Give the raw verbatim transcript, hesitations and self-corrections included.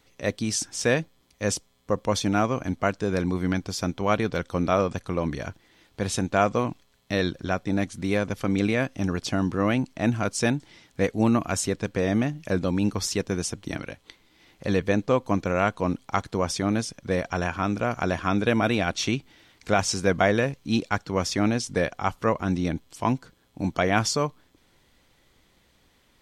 X C es proporcionado en parte del Movimiento Santuario del Condado de Columbia, presentado el Latinx Día de Familia en Return Brewing en Hudson de una a siete p m el domingo siete de septiembre. El evento contará con actuaciones de Alejandra Alejandre Mariachi, clases de baile y actuaciones de Afro Andean Funk, un payaso,